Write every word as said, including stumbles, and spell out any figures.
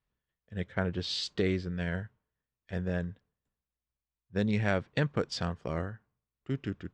and it kind of just stays in there. And then then you have input Soundflower. Doo, doo, doo,